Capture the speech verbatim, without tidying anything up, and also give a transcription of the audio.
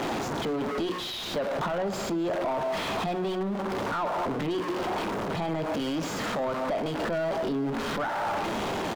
to ditch the policy of handing out big penalties for technical infractions.